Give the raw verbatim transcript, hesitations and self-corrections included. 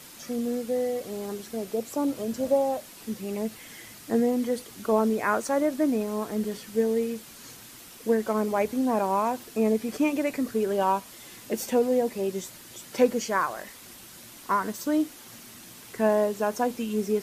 to remove it, and I'm just going to dip some into the container and then just go on the outside of the nail and just really work on wiping that off. And if you can't get it completely off, it's totally okay. Just take a shower, honestly, because that's like the easiest